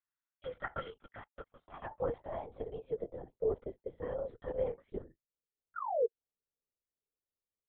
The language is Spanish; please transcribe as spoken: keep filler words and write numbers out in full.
Esta política propulsa la puesta en servicio de transportes pesados a reacción.